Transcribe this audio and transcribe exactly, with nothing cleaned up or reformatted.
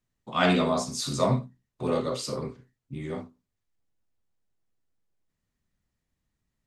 einigermaßen zusammen? Oder gab es da irgendwie? Ja.